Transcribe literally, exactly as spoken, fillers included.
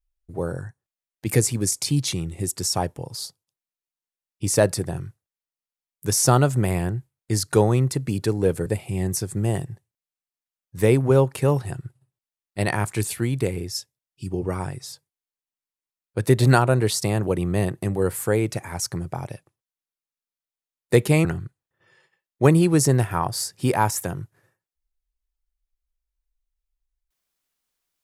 were, because he was teaching his disciples. He said to them, "The Son of Man is going to be delivered into the hands of men. They will kill him, and after three days he will rise." But they did not understand what he meant and were afraid to ask him about it. They came to him. When he was in the house, he asked them,